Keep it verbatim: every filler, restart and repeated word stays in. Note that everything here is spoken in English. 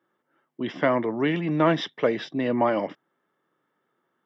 We found a really nice place near my office.